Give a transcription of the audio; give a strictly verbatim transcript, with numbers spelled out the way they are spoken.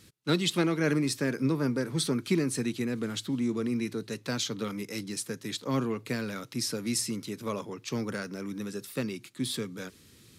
Nagy István agrárminiszter november huszonkilencedikén ebben a stúdióban indított egy társadalmi egyeztetést, arról kell-e a Tisza vízszintjét valahol Csongrádnál úgynevezett fenék küszöbbel